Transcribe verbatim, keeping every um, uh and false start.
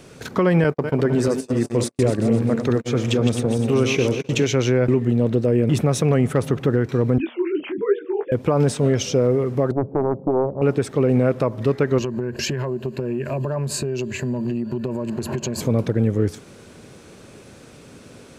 Kolejny etap modernizacji polskiej armii, na które przewidziane są duże środki. Cieszę się, że Lublin dodaje i następną infrastrukturę, która będzie służyć wojsku. Plany są jeszcze bardzo szerokie, ale to jest kolejny etap do tego, żeby przyjechały tutaj Abramsy, żebyśmy mogli budować bezpieczeństwo na terenie województwa.